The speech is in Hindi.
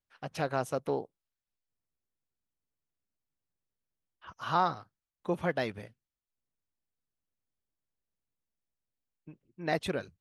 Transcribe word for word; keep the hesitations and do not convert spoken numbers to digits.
अच्छा खासा तो। हाँ, गुफा टाइप है। नेचुरल।